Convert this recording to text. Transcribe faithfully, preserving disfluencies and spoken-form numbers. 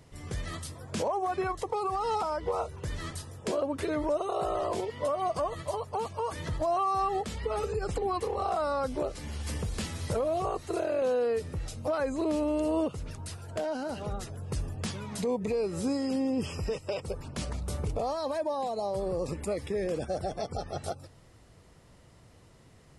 Oh, Maria, tomando água. Vamos que vamos. Oh, oh, oh, oh, oh. Oh, Maria tomando água. Oh, trem. Mais um. Ah, do Brasil. Ah, vai embora, ô tranqueira.